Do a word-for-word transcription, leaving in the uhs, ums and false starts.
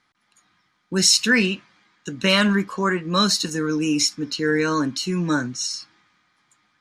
With Street, the band recorded most of the released material in two months.